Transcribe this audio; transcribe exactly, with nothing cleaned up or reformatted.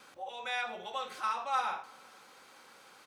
โอ้แม่ผมก็บังคับอ่ะ